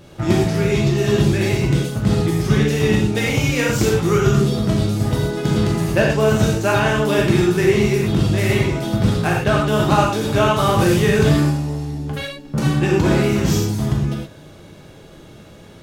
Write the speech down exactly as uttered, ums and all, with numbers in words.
You treated me, you treated me as a brute. That was the time when you leave me. I don't know how to come over you. The ways